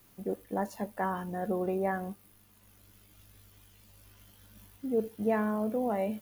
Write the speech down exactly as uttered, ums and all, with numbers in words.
หยุดราชการนะรู้หรือยังหยุดยาวด้วย